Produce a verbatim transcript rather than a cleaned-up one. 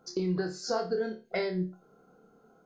in the southern end